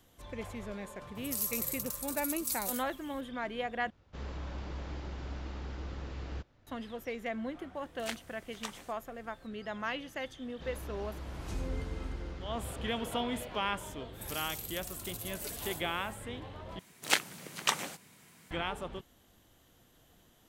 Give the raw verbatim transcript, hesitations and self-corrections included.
Precisa nessa crise tem sido fundamental. Nós do Mãos de Maria agradecemos. A de vocês é muito importante para que a gente possa levar comida a mais de sete mil pessoas. Nós criamos só um espaço para que essas quentinhas chegassem. E graças a todos.